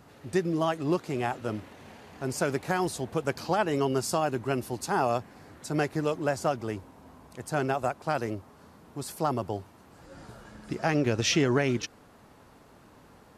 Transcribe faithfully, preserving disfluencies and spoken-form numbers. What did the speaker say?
didn't like looking at them, and so the council put the cladding on the side of Grenfell Tower to make it look less ugly. It turned out that cladding was flammable. The anger, the sheer rage